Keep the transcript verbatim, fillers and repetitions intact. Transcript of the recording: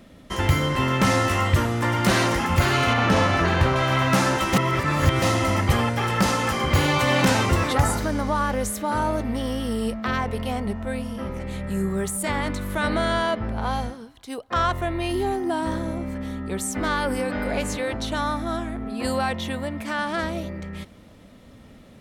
Just when the water swallowed me, I began to breathe. You were sent from above to offer me your love, your smile, your grace, your charm. You are true and kind.